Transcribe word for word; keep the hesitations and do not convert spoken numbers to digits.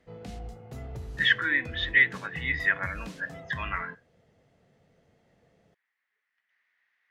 Acku yemmeslay-d ɣef Yizi ɣer Numan yettwanɣan.